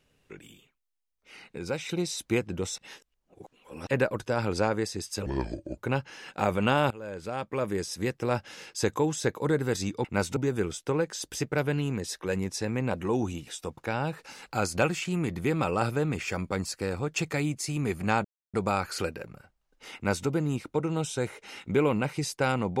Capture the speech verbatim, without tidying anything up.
Zašli zpět do... Eda odtáhl závěsy z celého okna a v náhlé záplavě světla se kousek ode dveří okna zdoběvil stolek s připravenými sklenicemi na dlouhých stopkách a s dalšími dvěma lahvemi šampaňského čekajícími v nádobách sledem. Na zdobených podnosech bylo nachystáno